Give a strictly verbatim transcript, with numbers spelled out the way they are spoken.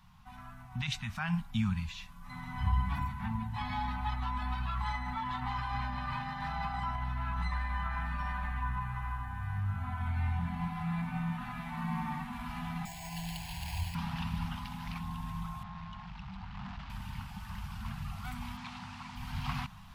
de Ștefan Iureș.